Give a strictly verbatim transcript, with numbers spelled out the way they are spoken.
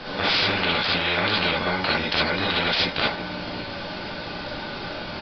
La sede della filiale della Banca d'Italia della città.